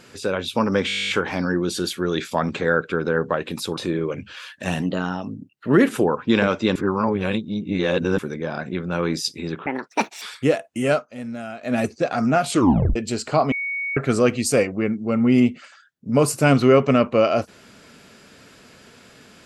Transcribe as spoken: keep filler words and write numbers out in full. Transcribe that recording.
I said, I just wanted to make sure Henry was this really fun character that everybody can sort to and and um, root for. You know, at the end, for oh, yeah, you had for the guy, even though he's he's a criminal. yeah, yeah, and uh, and I th- I'm not sure it just caught me because, like you say, when when we most of the times we open up a. a